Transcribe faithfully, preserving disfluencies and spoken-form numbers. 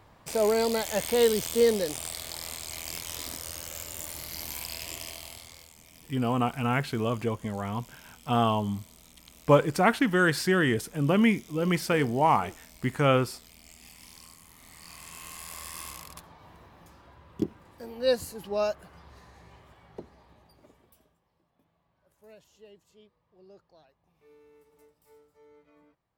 So around that Achilles tendon. You know, and I and I actually love joking around, um, but it's actually very serious. And let me let me say why. Because and this is what a fresh shaved sheep will look like.